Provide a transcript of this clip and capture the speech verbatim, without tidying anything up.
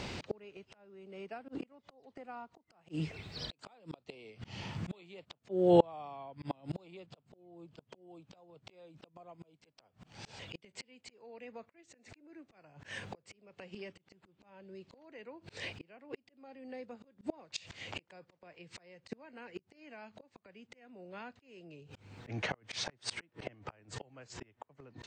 Kore e tau e nei raru i roto o te rā kotahi. Kai ma te moe hia te pō, moe hia te pō, i te pō, i taua tea, i te marama i te tau. I te tiriti o Rewa Crescent ki Murupara, ko tīmata hia te tuku pānui kōrero, i raro i te Maru Neighbourhood Watch. He kaupapa e whai atu ana i tērā kua whakaritea mō ngā kēngi. Encourage safe street campaigns, almost the equivalent